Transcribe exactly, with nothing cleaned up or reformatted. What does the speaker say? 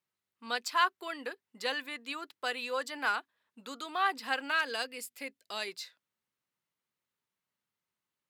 मछाकुण्ड जलविद्युत परियोजना दुदुमा झरना लग स्थित अछि।